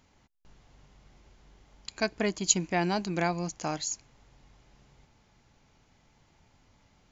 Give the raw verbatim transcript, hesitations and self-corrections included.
как пройти чемпионат в бравл старс